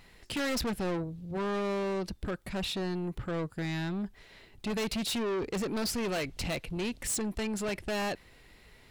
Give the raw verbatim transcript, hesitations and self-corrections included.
Curious with a world percussion program, do they teach you, is it mostly like techniques and things like that?